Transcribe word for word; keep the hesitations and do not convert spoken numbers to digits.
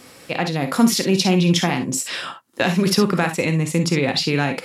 I don't know, constantly changing trends. We talk about it in this interview, actually, like